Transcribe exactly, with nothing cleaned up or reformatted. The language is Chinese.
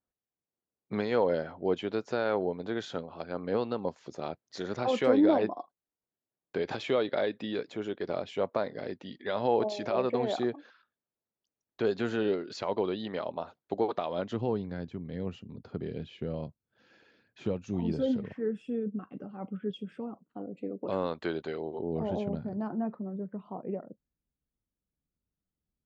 没有哎，我觉得在我们这个省好像没有那么复杂，只是它哦，需要一个 真的 I 吗？对，它需要一个 I D，就是给它需要办一个 I D，然后其他哦，的东西，这样。对，就是小狗的疫苗嘛。不过打完之后应该就没有什么特别需要需要注哦，所以意的事了。你是去买的，而不是去收养它的这个过程。嗯，对对对，我我是去哦，OK，买的。那那可能就是好一点儿的。